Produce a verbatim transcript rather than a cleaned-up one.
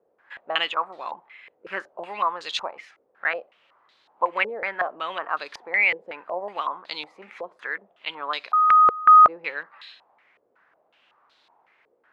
manage overwhelm, because overwhelm is a choice, right? But when you're in that moment of experiencing overwhelm and you seem flustered and you're like, what do I do here?